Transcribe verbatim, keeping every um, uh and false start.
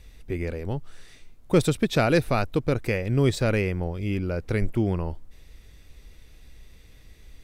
spiegheremo. Questo speciale è fatto perché noi saremo il trentuno